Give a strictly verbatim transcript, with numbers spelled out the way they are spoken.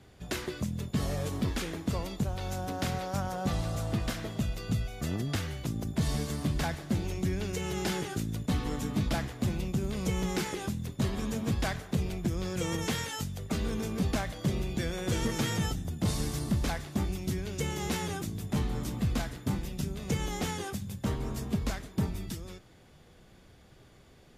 Quero te encontrar.